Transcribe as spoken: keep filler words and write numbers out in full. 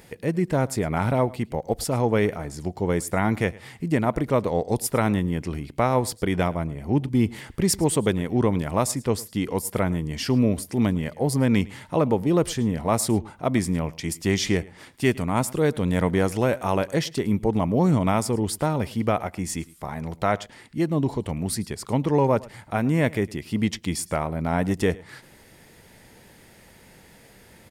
Editácia nahrávky po obsahovej aj zvukovej stránke. Ide napríklad o odstránenie dlhých páuz, pridávanie hudby, prispôsobenie úrovňa hlasitosti, odstránenie šumu, stlmenie ozveny alebo vylepšenie hlasu, aby znel čistejšie. Tieto nástroje to nerobia zle, ale ešte im podľa môjho názoru stále chýba akýsi final touch. Jednoducho to musíte skontrolovať a nejaké tie chybičky stále nájdete.